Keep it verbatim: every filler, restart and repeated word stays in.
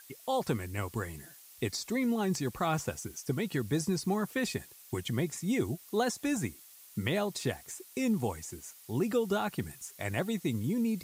the ultimate no-brainer. It streamlines your processes to make your business more efficient, which makes you less busy. Mail checks, invoices, legal documents, and everything you need